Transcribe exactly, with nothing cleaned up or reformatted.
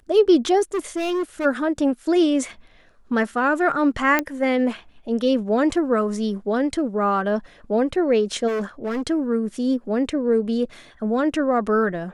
They'd be just the thing for hunting fleas. My father unpacked them and gave one to Rosie, one to Rhoda, one to Rachel, one to Ruthie, one to Ruby, and one to Roberta.